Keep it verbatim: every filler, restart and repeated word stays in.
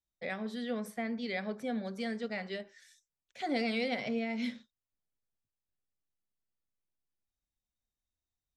然后是这种三 D 的，然后建模建的就感觉看起来感觉有点 A I。